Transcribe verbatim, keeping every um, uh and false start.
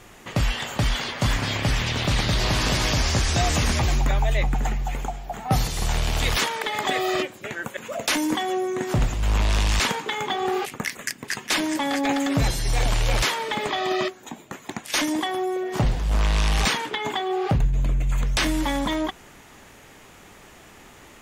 Kamali.